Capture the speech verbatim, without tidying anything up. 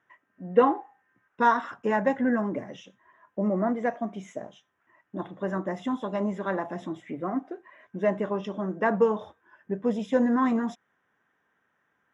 dans, par et avec le langage au moment des apprentissages. Notre présentation s'organisera de la façon suivante. Nous interrogerons d'abord le positionnement énoncé